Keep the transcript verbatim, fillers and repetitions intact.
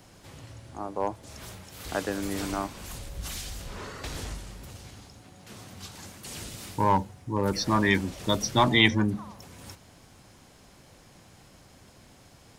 Oh lol, I didn't even know. Well, well, that's not even, that's not even